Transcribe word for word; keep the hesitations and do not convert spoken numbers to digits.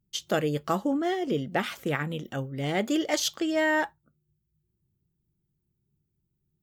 طريقهما للبحث عن الأولاد الأشقياء.